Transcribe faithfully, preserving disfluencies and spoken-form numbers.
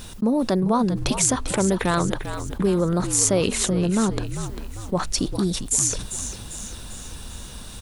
More than one picks up from the ground, we will not say from the mud, what he eats.